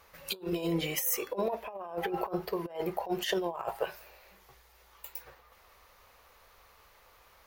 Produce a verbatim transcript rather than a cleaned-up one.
Ninguém disse uma palavra enquanto o velho continuava.